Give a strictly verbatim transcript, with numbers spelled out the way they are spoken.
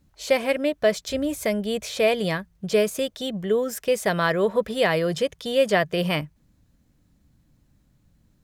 शहर में पश्चिमी संगीत शैलियाँ जैसे कि ब्लूज़ के समारोह भी आयोजित किए जाते हैं।